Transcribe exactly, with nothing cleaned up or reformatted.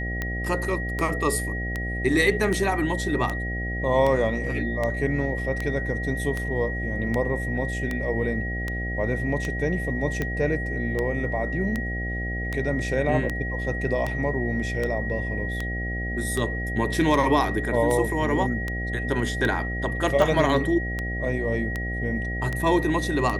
خد كارت كارت اصفر، اللعيب ده مش هيلعب الماتش اللي بعده. اه يعني فاهم؟ ال- كأنه خد كده كارتين صفر و- يعني مرة في الماتش الأولاني وبعدين في الماتش التاني، في الماتش التالت اللي هو اللي بعديهم كده مش هيلعب، امم أكنه خد كده أحمر ومش هيلعب بقى خلاص. بالظبط، ماتشين ورا بعض، كارتين اه صفر ورا بعض، فهمت. انت مش هتلعب. طب كارت فعلا احمر على ال... طول، أيوه أيوه فهمت. هتفوت الماتش اللي بعده.